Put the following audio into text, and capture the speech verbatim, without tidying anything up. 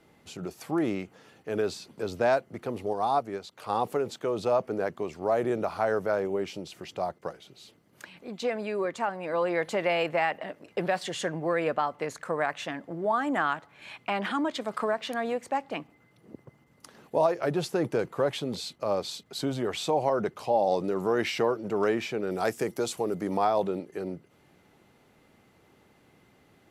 to three. And as, as that becomes more obvious, confidence goes up, and that goes right into higher valuations for stock prices. Jim, you were telling me earlier today that investors shouldn't worry about this correction. Why not? And how much of a correction are you expecting? Well, I, I just think that corrections, uh, Susie, are so hard to call, and they're very short in duration, and I think this one would be mild in, in